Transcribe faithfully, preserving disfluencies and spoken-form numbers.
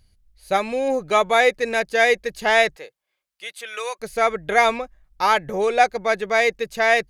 समूह गबैत नचैत छथि, किछु लोकसब ड्रम आ ढोलक बजबैत छथि।